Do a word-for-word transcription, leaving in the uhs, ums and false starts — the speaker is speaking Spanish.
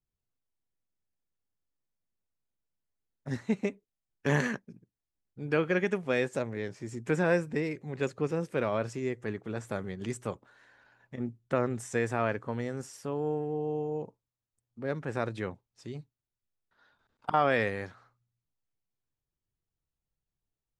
Yo creo que tú puedes también. Sí, sí, tú sabes de muchas cosas, pero a ver si de películas también. Listo. Entonces, a ver, comienzo. Voy a empezar yo, ¿sí? A ver.